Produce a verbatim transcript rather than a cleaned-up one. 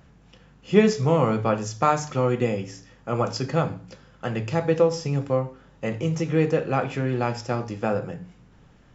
Here's more about his past glory days and what's to come under Capital Singapore, an integrated luxury lifestyle development.